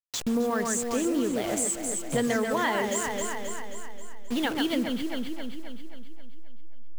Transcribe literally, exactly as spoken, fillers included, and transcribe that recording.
more stimulus than there was, you know, even